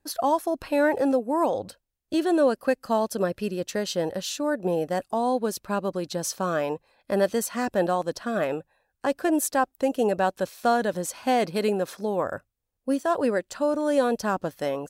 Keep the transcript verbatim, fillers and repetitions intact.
most awful parent in the world. Even though a quick call to my pediatrician assured me that all was probably just fine and that this happened all the time, I couldn't stop thinking about the thud of his head hitting the floor. We thought we were totally on top of things,